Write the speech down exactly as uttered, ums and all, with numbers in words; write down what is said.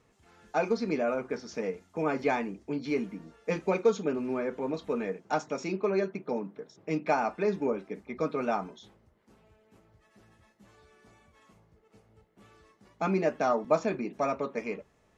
Algo similar a lo que sucede con Ayani, un Yielding, el cual con su menú nueve podemos poner hasta cinco loyalty counters en cada Planeswalker que controlamos. Aminatau va a servir para proteger